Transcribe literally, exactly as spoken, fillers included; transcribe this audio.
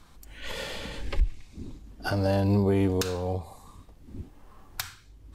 And then we will